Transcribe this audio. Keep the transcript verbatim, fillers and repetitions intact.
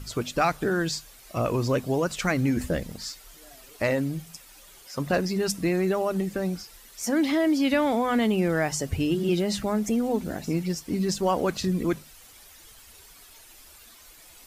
switch doctors. Uh, it was like, well, let's try new things. And sometimes you just you don't want new things. Sometimes you don't want a new recipe. You just want the old recipe. You just you just want what you what.